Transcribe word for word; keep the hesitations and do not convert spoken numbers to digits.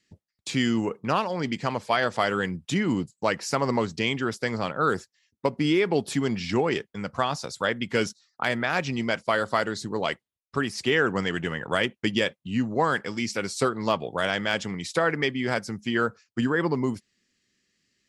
to not only become a firefighter and do like some of the most dangerous things on earth, but be able to enjoy it in the process, right? Because I imagine you met firefighters who were like pretty scared when they were doing it, right? But yet you weren't, at least at a certain level, right? I imagine when you started, maybe you had some fear, but you were able to move